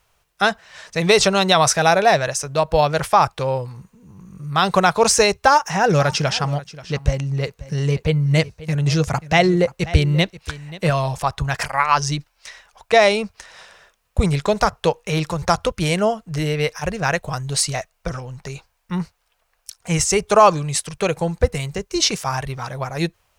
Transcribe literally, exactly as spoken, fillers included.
Eh? Se invece noi andiamo a scalare l'Everest dopo aver fatto manca una corsetta, e eh, allora ci lasciamo, allora ci lasciamo le, pelle, le, le penne. penne. Ero indeciso fra pelle e penne, e penne e ho fatto una crasi. Ok? Quindi il contatto e il contatto pieno deve arrivare quando si è pronti. Mm? E se trovi un istruttore competente ti ci fa arrivare. Guarda, io